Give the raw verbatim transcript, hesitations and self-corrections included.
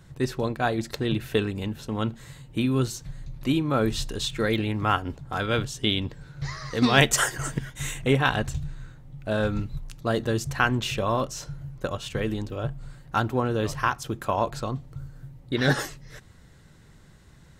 This one guy who's clearly filling in for someone, he was the most Australian man I've ever seen in my entire life. He had um, like those tan shorts that Australians wear, and one of those hats with corks on, you know.